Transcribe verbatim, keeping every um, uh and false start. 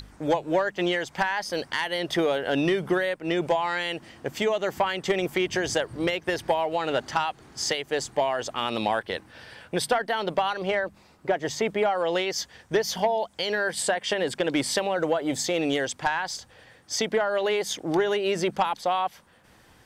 what worked in years past and add into a, a new grip, new bar end, a few other fine-tuning features that make this bar one of the top safest bars on the market. I'm going to start down the bottom here. You've got your C P R release. This whole inner section is going to be similar to what you've seen in years past. C P R release, really easy, pops off.